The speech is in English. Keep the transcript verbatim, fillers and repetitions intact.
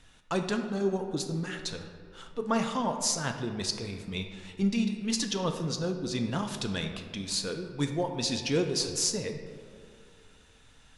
I don't know what was the matter, but my heart sadly misgave me. Indeed, Mister Jonathan's note was enough to make it do so, with what Missus Jervis had said.